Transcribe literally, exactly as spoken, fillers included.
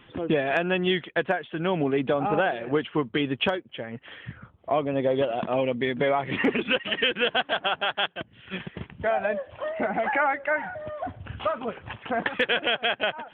So yeah, and then you attach the normal lead onto oh, there, yeah. which would be the choke chain. I'm going to go get that. Oh, I'll be a bit back in a second. Go on then. Go on, go. Lovely.